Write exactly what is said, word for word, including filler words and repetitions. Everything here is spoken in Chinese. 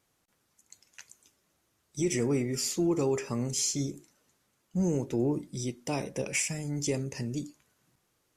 遗址位于苏州城西木渎一带的山间盆地。